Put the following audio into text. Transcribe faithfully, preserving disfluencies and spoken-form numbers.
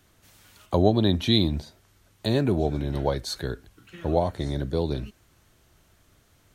A woman in jeans and a woman in a white skirt are walking in a building.